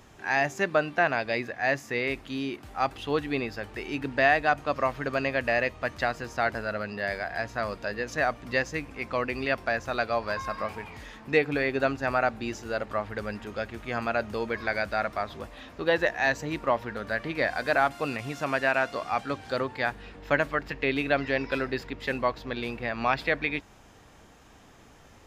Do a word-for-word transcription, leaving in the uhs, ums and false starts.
ऐसे बनता ना गाइज, ऐसे कि आप सोच भी नहीं सकते। एक बैग आपका प्रॉफिट बनेगा डायरेक्ट पचास से साठ हज़ार बन जाएगा, ऐसा होता है। जैसे आप जैसे अकॉर्डिंगली आप पैसा लगाओ वैसा प्रॉफिट। देख लो एकदम से हमारा बीस हज़ार प्रॉफिट बन चुका क्योंकि हमारा दो बेट लगातार पास हुआ। तो गाइज ऐसे ही प्रॉफिट होता है, ठीक है। अगर आपको नहीं समझ आ रहा तो आप लोग करो क्या, फटाफट से टेलीग्राम ज्वाइन कर लो, डिस्क्रिप्शन बॉक्स में लिंक है। Master application